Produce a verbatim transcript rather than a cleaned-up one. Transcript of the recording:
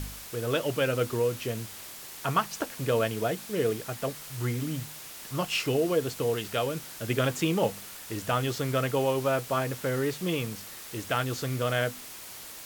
with a little bit of a grudge, and a match that can go anyway, really. I don't really... I'm not sure where the story's going. Are they going to team up? Is Danielson going to go over by nefarious means? Is Danielson going to